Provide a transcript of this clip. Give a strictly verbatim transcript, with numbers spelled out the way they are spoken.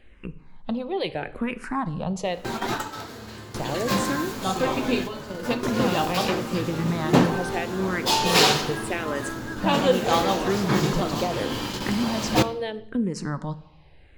And he really got quite frowny and said, "Salad, sir?" I indicated a man who has had more experience with salads than any all three men put together, and who has found them a miserable